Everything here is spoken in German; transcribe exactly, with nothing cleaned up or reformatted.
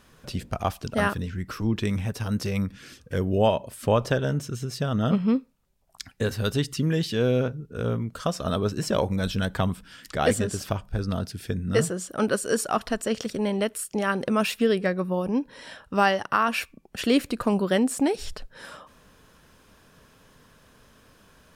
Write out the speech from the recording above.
tief behaftet ja. an, finde ich. Recruiting, Headhunting, äh, War for Talents ist es ja, ne? Mhm. Es hört sich ziemlich äh, äh, krass an, aber es ist ja auch ein ganz schöner Kampf, geeignetes Fachpersonal zu finden. Ne? Ist es. Und es ist auch tatsächlich in den letzten Jahren immer schwieriger geworden, weil A, sch- schläft die Konkurrenz nicht